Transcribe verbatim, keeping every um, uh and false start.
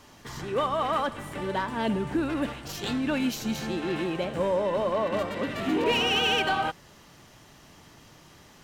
死を貫く白いししれを